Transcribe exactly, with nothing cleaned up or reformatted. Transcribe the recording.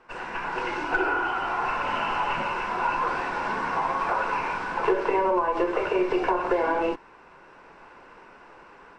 Just stay on the line, just in case he comes in. I need